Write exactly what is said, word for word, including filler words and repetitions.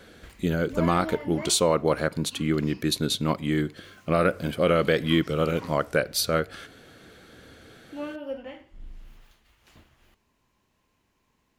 You know, the market will decide what happens to you and your business, not you. And I don't, I don't know about you, but I don't like that. So.